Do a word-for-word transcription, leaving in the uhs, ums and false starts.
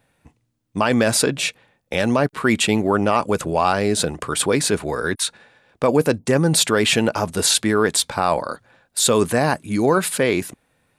My message and my preaching were not with wise and persuasive words, but with a demonstration of the Spirit's power, so that your faith